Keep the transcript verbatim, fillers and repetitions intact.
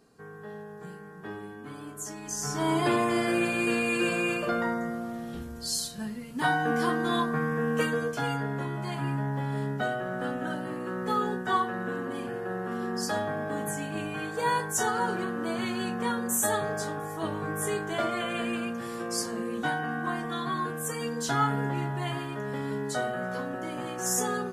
最痛的傷